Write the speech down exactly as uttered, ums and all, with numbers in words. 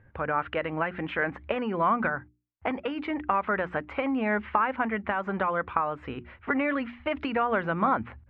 put off getting life insurance any longer. An agent offered us a ten-year, five hundred thousand dollars policy for nearly fifty dollars a month.